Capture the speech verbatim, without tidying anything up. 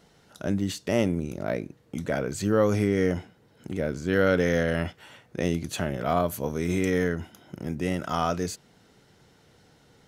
understand me. Like, you got a zero here, you got a zero there, then you can turn it off over here, and then all this.